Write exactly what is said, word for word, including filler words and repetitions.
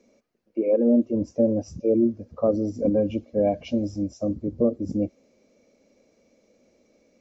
The element in stainless steel that causes allergic reactions in some people is nickel.